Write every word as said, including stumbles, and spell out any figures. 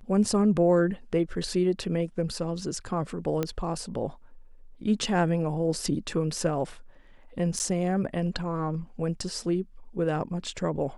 Once on board, they proceeded to make themselves as comfortable as possible, each having a whole seat to himself, and Sam and Tom went to sleep without much trouble.